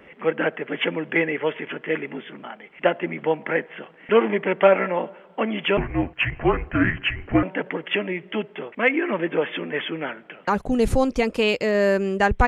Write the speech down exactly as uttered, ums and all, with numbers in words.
Guardate, facciamo il bene ai vostri fratelli musulmani, datemi buon prezzo. Loro mi preparano ogni giorno cinquanta e cinquanta porzioni di tutto, ma io non vedo nessun, nessun altro. Alcune fonti anche eh, dal